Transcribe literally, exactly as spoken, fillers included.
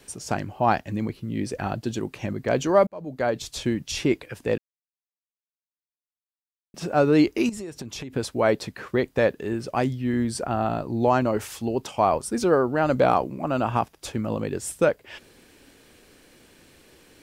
it's the same height, and then we can use our digital camber gauge or our bubble gauge to check if that. Uh, the easiest and cheapest way to correct that is I use uh, lino floor tiles. These are around about one and a half to two millimeters thick.